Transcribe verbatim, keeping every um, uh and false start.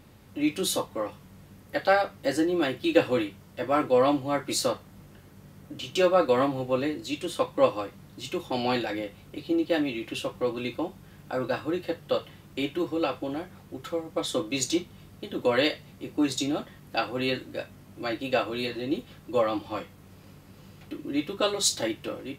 ঋতু চক্ৰ এটা এজনী মাইকী গাহৰি এবাৰ গৰম হোৱাৰ পিছত দ্বিতীয়বাৰ গৰম হ'বলৈ যিটো চক্ৰ হয় যিটো সময় লাগে এইখিনিকে আমি ঋতু চক্ৰ বুলি কওঁ আৰু গাহৰি ক্ষেত্ৰত এইটো হ'ল আপোনাৰ ওঠৰৰ পৰা চৌব্বিছ দিন কিন্তু গড়ে একৈছ দিনত গাহৰি মাইকী গাহৰি এজনী গৰম হয় ঋতুকালৰ স্থায়িত্ব